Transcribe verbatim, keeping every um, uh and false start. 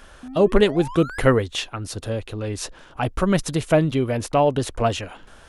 "Open it with good courage," answered Hercules. "I promise to defend you against all displeasure."